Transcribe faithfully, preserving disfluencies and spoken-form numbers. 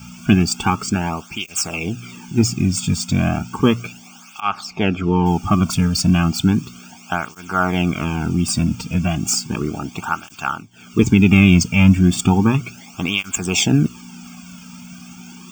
for this Talks Now P S A. This is just a quick off-schedule public service announcement uh, regarding uh, recent events that we wanted to comment on. With me today is Andrew Stolbeck, an E M physician